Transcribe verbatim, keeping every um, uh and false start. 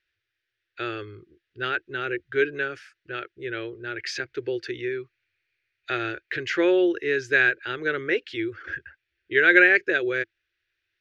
um, not not good enough, not you know, not acceptable to you. Uh, control is that I'm going to make you. You're not going to act that way.